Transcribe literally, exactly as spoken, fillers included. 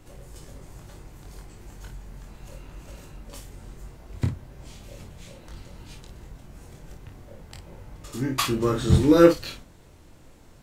Two boxes left.